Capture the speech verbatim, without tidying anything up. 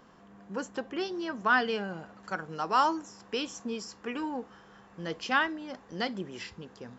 Выступление Вали Карнавал с песней «Сплю ночами на девичнике».